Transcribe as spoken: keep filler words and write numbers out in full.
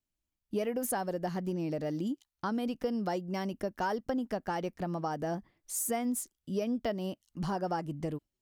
ಎರಡು ಸಾವಿರದ ಹದಿನೇಳರಲ್ಲಿ ಅಮೆರಿಕನ್ ವೈಜ್ಞಾನಿಕ ಕಾಲ್ಪನಿಕ ಕಾರ್ಯಕ್ರಮವಾದ ಸೆನ್ಸ್ ಎಂಟನೇ ಭಾಗವಾಗಿದ್ದರು.